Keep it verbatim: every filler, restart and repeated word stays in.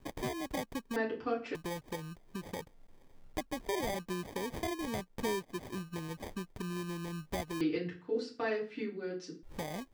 My departure. Boyfriend, he said. But before I do so, shall we not close this evening of sweet communion and brotherly intercourse by a few words of prayer?